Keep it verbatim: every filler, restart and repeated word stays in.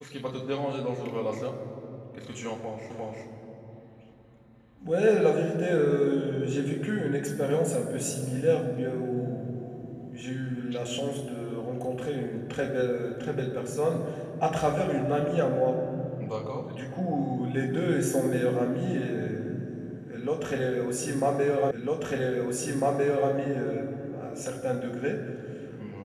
Ce qui va te déranger dans une relation, qu'est-ce que tu en penses, penses Ouais, la vérité, euh, j'ai vécu une expérience un peu similaire où, bien, où j'ai eu la chance de rencontrer une très belle, très belle personne à travers une amie à moi. D'accord. Du coup, les deux ils sont meilleurs amis et, et l'autre elle est aussi ma meilleure, l'autre elle est aussi ma meilleure amie euh, à un certain degré.